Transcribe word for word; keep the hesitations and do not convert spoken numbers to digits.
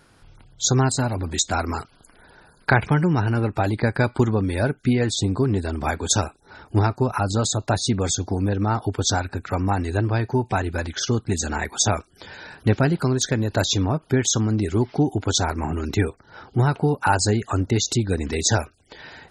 समाचार अब विस्तारमा। काठमाडौँ महानगरपालिकाका पूर्व मेयर पीएल सिंहको निधन भएको छ। उहाँको आज सतासी वर्षको उमेरमा उपचारका क्रममा निधन भएको पारिवारिक स्रोतले जनाएको छ। नेपाली कंग्रेसका नेता सिंह पेट सम्बन्धी रोगको उपचारमा हुनुहुन्थ्यो। उहाँको आजै अन्त्येष्टि गरिँदैछ।